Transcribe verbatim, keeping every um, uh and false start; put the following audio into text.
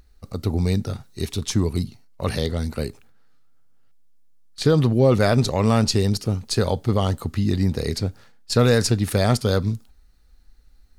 og dokumenter efter tyveri og et hackerangreb. Selvom du bruger alverdens online tjenester til at opbevare en kopi af dine data, så er det altså de færreste af dem,